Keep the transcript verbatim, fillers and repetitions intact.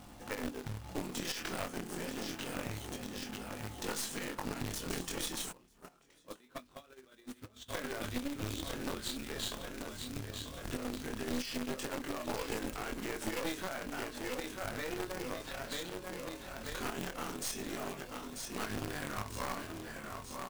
und die Sklavin werde ich gleich. Das Werk meines Mütters ist voll. Und die Kontrolle über den Fluss ein Nutzen ist. Dann werde ich in der Templerorden an mir verfallen. Keine Angst, Signor. Mein Lehrer war.